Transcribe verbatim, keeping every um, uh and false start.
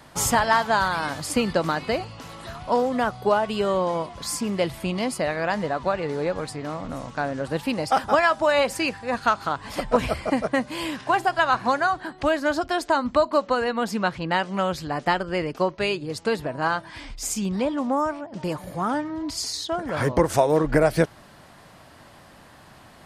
Salada sin tomate o un acuario sin delfines. Será grande el acuario, digo yo, porque si no, no caben los delfines. Bueno, pues sí, jaja. Pues, cuesta trabajo, ¿no? Pues nosotros tampoco podemos imaginarnos la tarde de COPE, y esto es verdad, sin el humor de Juan Solo. Ay, por favor, gracias.